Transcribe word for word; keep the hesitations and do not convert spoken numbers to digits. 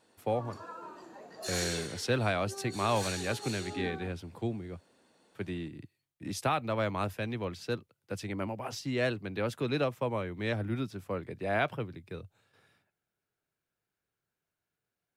forhånd. Øh, og selv har jeg også tænkt meget over, hvordan jeg skulle navigere i det her som komiker. Fordi i starten, der var jeg meget fandenivold selv. Der tænkte jeg, man må bare sige alt, men det er også gået lidt op for mig, jo mere jeg har lyttet til folk, at jeg er privilegeret.